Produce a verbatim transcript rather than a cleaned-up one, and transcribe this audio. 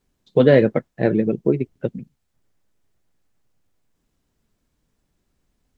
हो जाएगा but available, कोई दिक्कत नहीं।